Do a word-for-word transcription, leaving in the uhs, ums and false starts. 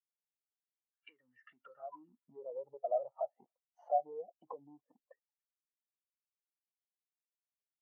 Era un escritor hábil y orador de palabra fácil, sabia y convincente.